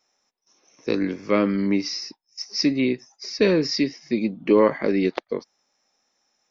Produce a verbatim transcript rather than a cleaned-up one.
Telba mmi-s tettili, tessers-it tgedduḥ ad yeṭṭes.